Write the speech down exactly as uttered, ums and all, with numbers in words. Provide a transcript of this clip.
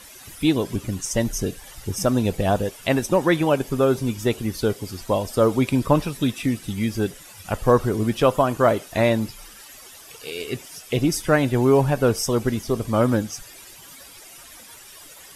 feel it, we can sense it. There's something about it, and it's not regulated for those in executive circles as well. So we can consciously choose to use it appropriately, which I find great. And it's it is strange, and we all have those celebrity sort of moments